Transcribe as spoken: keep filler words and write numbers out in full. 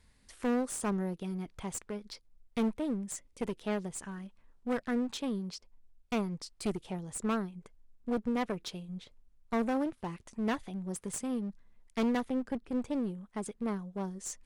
Full summer again at Testbridge, and things, to the careless eye, were unchanged, and, to the careless mind, would never change, although in fact nothing was the same, and nothing could continue as it now was.